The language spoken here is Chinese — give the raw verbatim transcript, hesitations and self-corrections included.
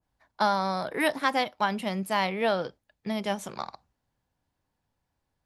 呃，热，它在完全在热，那个叫什么？